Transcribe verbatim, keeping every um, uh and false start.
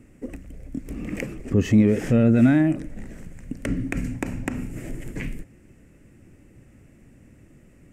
Pushing a bit further now.